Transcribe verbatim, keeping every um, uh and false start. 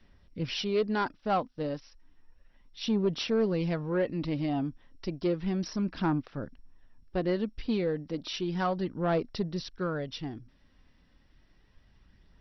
If she had not felt this, she would surely have written to him to give him some comfort, but it appeared that she held it right to discourage him.